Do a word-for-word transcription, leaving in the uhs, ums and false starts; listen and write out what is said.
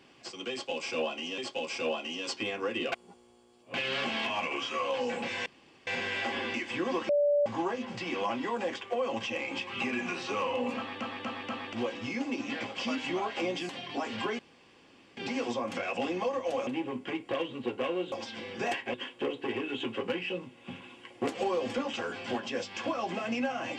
So the baseball show on E baseball show on E S P N Radio. AutoZone. If you're looking for a great deal on your next oil change, get in the zone. What you need to keep your engine like great deals on Valvoline motor oil. And even pay thousands of dollars. That just to hear this information. With oil filter for just twelve ninety-nine.